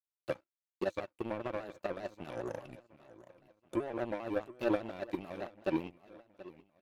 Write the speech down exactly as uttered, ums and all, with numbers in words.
ja sattumanvaraista läsnäoloani. Kuolemaa ja elämääkin ajattelin,